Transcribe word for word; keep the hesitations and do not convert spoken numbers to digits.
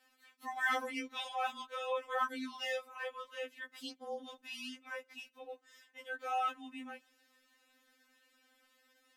For wherever you go, I will go, and wherever you live, I will live. Your people will be my people, and your God will be my